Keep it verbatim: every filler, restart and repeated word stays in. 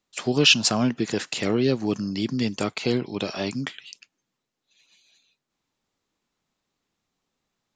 Im historischen Sammelbegriff Carrier wurden neben den Dakel oder eigentlich